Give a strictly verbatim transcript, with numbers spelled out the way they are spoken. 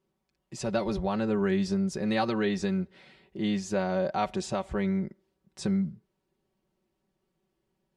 So that was one of the reasons. And the other reason is uh, after suffering some